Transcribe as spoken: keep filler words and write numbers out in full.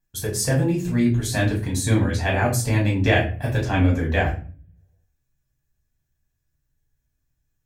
that seventy-three percent of consumers had outstanding debt at the time of their death.